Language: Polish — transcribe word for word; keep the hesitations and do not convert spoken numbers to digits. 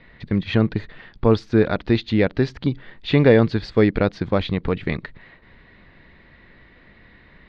siedemdziesiątych polscy artyści i artystki sięgający w swojej pracy właśnie po dźwięk.